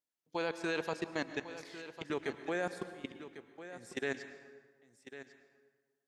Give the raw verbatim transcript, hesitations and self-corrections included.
puede acceder fácilmente y lo que puede asumir en silencio, en silencio.